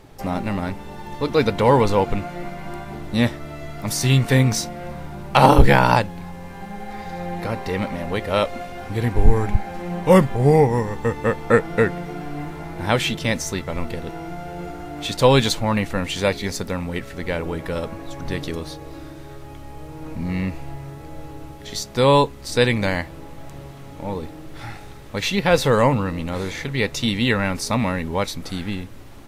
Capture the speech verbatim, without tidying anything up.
It's not, never mind. Looked like the door was open. Yeah, I'm seeing things. Oh god. God damn it, man, wake up. I'm getting bored. I'm bored. How she can't sleep, I don't get it. She's totally just horny for him. She's actually gonna sit there and wait for the guy to wake up. It's ridiculous. Hmm. She's still sitting there. Holy. Like, she has her own room, you know. There should be a T V around somewhere. You watch some T V.